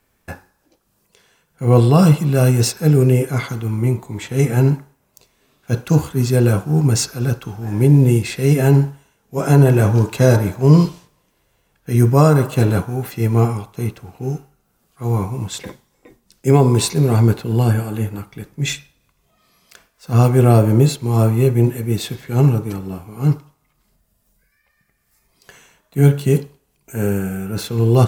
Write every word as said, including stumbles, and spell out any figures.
فوالله لا يسألني أحد منكم شيئا فتخرج له مسألته مني شيئا وأنا له كاره فيبارك له فيما أعطيته. Ravahu Müslim. İmam Müslim rahmetullahi aleyh nakletmiş. Sahabi ravimiz Muaviye bin Ebi Süfyan radıyallahu anh diyor ki e, Resulullah